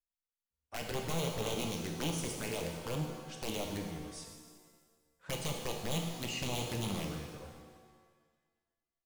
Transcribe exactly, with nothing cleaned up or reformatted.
А другая половина любви состояла в том, что я влюбилась. Хотя в тот момент еще не понимала этого.